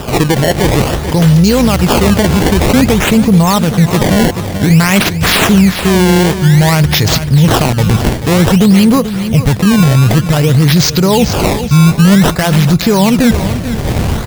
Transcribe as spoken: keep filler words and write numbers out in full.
C D F com mil novecentos e sessenta e cinco novas infecções e mais cinco mortes no sábado. Hoje, domingo, um pouquinho menos. Vitória registrou menos casos do que ontem,